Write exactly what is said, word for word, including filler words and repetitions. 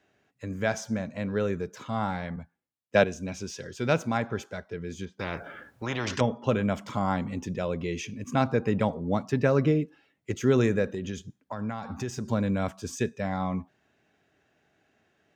investment and really the time that is necessary. So that's my perspective, is just that leaders don't put enough time into delegation. It's not that they don't want to delegate. It's really that they just are not disciplined enough to sit down